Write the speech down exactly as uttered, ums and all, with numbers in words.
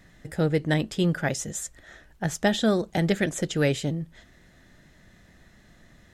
The COVID nineteen crisis, a special and different situation.